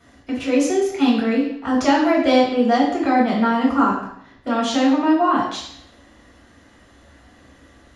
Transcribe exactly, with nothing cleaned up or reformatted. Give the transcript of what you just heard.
If Teresa's angry, I'll tell her that we left the garden at nine o'clock. Then I'll show her my watch.